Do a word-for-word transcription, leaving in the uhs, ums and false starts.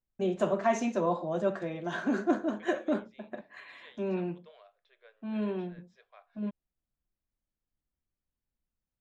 你怎么开心怎么活就可以了。没有已经已经想不嗯，动了，这个你的人生的嗯，计划。嗯。